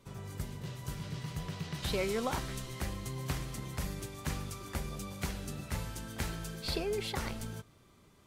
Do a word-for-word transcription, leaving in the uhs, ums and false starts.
Share your luck. Share your shine.